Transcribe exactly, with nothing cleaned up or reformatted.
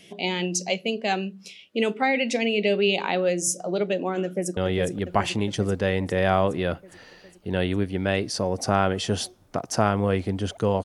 And I think, um, you know, prior to joining Adobe, I was a little bit more on the physical. You know, you're, you're bashing each other day in, day out. You're, you know, you're with your mates all the time. It's just that time where you can just go